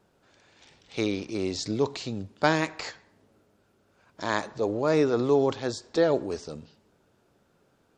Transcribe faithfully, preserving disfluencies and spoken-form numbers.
He is looking back at the way the Lord has dealt with them